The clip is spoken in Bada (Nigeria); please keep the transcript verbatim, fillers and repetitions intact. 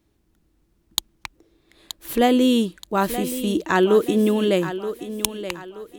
Fleli wa fifi alo inyule.